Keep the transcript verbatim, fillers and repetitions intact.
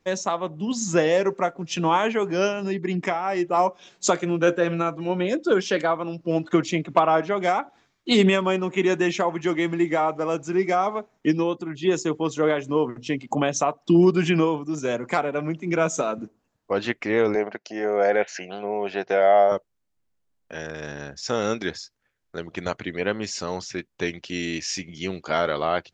começava do zero para continuar jogando e brincar e tal. Só que num determinado momento eu chegava num ponto que eu tinha que parar de jogar e minha mãe não queria deixar o videogame ligado, ela desligava, e no outro dia, se eu fosse jogar de novo, eu tinha que começar tudo de novo do zero. Cara, era muito engraçado. Pode crer, eu lembro que eu era assim no G T A é, San Andreas. Lembro que na primeira missão você tem que seguir um cara lá que